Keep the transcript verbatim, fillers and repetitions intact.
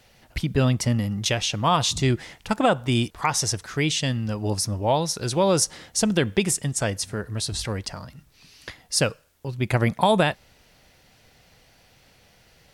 Pete Billington and Jess Shamash to talk about the process of creation, the Wolves on the Walls, as well as some of their biggest insights for immersive storytelling. So we'll be covering all that